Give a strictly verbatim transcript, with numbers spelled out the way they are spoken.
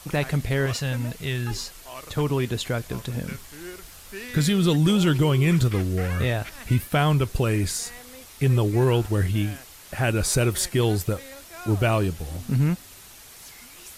that comparison is totally destructive to him. Because he was a loser going into the war. Yeah. He found a place in the world where he had a set of skills that were valuable. Mm-hmm.